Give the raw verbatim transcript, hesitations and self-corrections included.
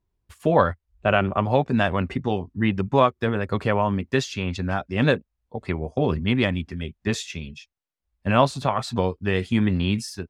before, that I'm I'm hoping that when people read the book, they're like, okay, well, I'll make this change. And that at the end of it, okay, well, holy, maybe I need to make this change. And it also talks about the human needs,